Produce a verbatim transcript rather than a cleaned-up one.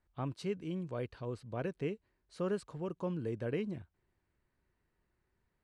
ᱟᱢ ᱪᱮᱫ ᱤᱧ ᱦᱳᱣᱟᱤᱴ ᱦᱟᱣᱩᱥ ᱵᱟᱨᱮᱛᱮ ᱥᱚᱨᱮᱥ ᱠᱷᱚᱵᱚᱨ ᱠᱚᱢ ᱞᱟᱹᱭ ᱫᱟᱲᱮᱭᱟᱹᱧᱟᱹ